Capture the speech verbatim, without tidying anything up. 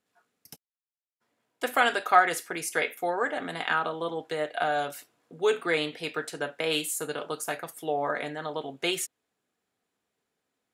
The front of the card is pretty straightforward. I'm going to add a little bit of wood grain paper to the base so that it looks like a floor, and then a little base